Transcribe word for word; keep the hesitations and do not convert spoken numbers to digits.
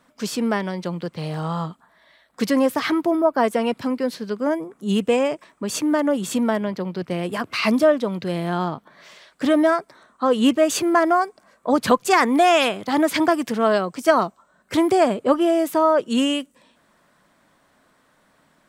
구십만 원 정도 돼요. 그중에서 한부모 가정의 평균 소득은 이백십만 원, 이십만 원 정도 돼요. 약 반절 정도예요. 그러면 어, 이백십만 원? 어, 적지 않네 라는 생각이 들어요. 그죠? 그런데 여기에서 이